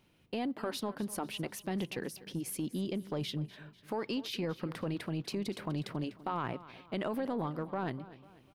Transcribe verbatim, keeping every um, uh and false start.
and personal consumption expenditures, P C E inflation, for each year from twenty twenty-two to twenty twenty-five and over the longer run.